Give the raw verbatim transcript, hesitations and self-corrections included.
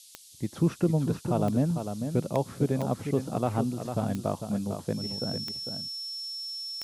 Die Zustimmung des Parlaments wird auch für den Abschluss aller Handelsvereinbarungen notwendig sein.